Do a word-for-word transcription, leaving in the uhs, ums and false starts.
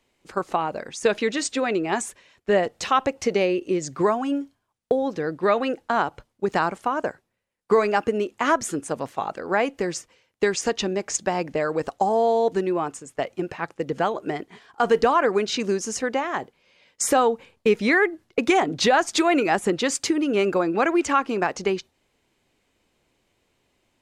her father. So if you're just joining us, the topic today is growing older, growing up without a father, growing up in the absence of a father, right? There's there's such a mixed bag there with all the nuances that impact the development of a daughter when she loses her dad. So if you're, again, just joining us and just tuning in going, what are we talking about today?